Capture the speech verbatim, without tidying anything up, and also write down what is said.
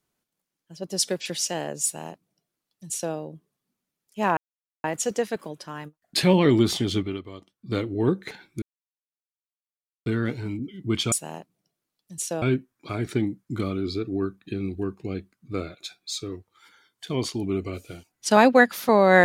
That's what the scripture says. That, and so, yeah, it's a difficult time. Tell our listeners a bit about that work there, and which I, that, and so I, I think God is at work in work like that. So tell us a little bit about that. So I work for